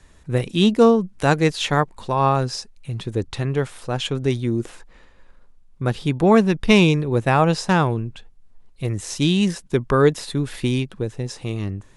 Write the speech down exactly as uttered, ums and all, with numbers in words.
The eagle dug its sharp claws into the tender flesh of the youth, but he bore the pain without a sound, and seized the bird's two feet with his hand.